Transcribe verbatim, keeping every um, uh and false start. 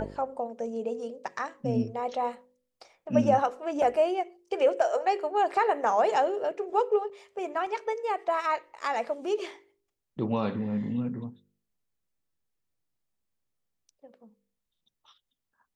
không còn từ gì để diễn tả về Ừm. Na Tra. Bây giờ Ừm. học bây giờ cái cái biểu tượng đấy cũng, ơ, khá là nổi ở ở Trung Quốc luôn á. Bây giờ nói nhắc đến Nha Tra ai ai lại không biết. Đúng rồi, đúng rồi, đúng rồi, đúng rồi.